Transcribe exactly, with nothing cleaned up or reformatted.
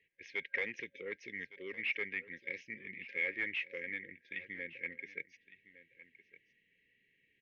Es wird ganze Kreuzung mit bodenständigem Essen in Italien, Spanien und Griechenland eingesetzt.